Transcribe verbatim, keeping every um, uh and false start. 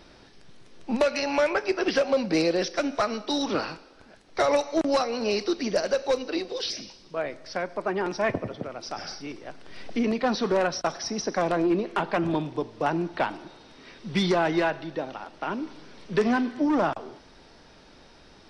Bagaimana kita bisa membereskan Pantura kalau uangnya itu tidak ada kontribusi? Baik, saya pertanyaan saya kepada saudara saksi ya. Ini kan saudara saksi sekarang ini akan membebankan biaya di daratan dengan pulau.